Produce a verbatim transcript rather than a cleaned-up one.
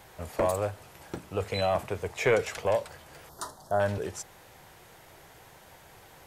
and father looking after the church clock, and it's